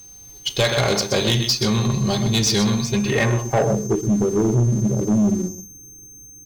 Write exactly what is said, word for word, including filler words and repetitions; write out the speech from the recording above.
Stärker als bei Lithium und Magnesium sind die N V-Adressen bei Röhren und Aluminium.